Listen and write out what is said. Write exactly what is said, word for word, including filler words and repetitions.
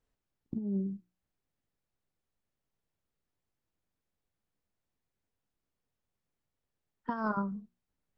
हम्म। हाँ।